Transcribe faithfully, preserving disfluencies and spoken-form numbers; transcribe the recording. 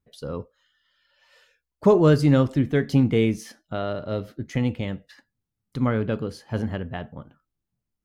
So quote was, you know, through thirteen days uh, of training camp, Demario Douglas hasn't had a bad one.